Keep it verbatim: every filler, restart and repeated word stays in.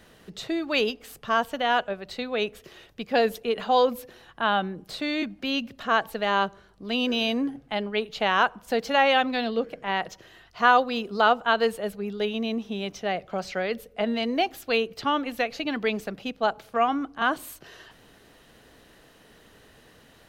Two weeks, pass it out over two weeks because it holds um, two big parts of our lean in and reach out. So today I'm going to look at how we love others as we lean in here today at Crossroads. And then next week, Tom is actually going to bring some people up from us